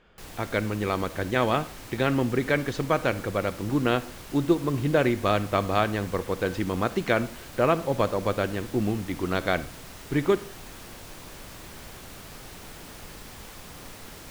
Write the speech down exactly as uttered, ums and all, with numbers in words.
akan menyelamatkan nyawa dengan memberikan kesempatan kepada pengguna untuk menghindari bahan tambahan yang berpotensi mematikan dalam obat-obatan yang umum digunakan. Berikut